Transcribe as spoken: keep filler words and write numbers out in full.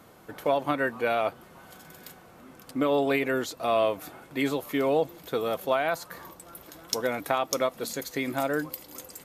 twelve hundred uh, milliliters of diesel fuel to the flask. We're going to top it up to sixteen hundred.